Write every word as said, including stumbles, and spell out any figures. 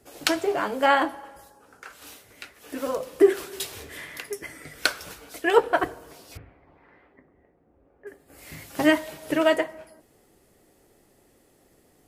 산책 안 가. 들어, 들어, 들어와. 가자, 들어가자.